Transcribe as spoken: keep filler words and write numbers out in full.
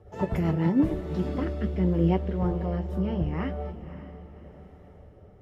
Sekarang kita akan melihat ruang kelasnya ya.